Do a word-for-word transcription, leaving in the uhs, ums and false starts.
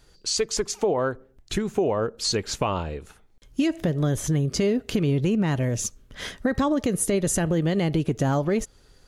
six six four, two four six five. You've been listening to Community Matters. Republican State Assemblyman Andy Goodell